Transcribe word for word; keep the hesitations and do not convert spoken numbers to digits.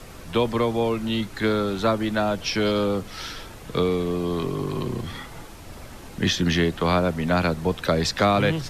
dobrovoľník zavináč e, myslím, že je to harabinahrad bodka es ká, ale mm.